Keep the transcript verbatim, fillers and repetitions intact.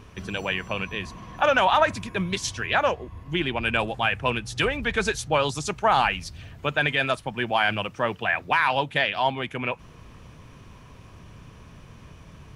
to know where your opponent is. I don't know. I like to keep the mystery. I don't really want to know what my opponent's doing because it spoils the surprise. But then again, that's probably why I'm not a pro player. Wow, okay. Armory coming up.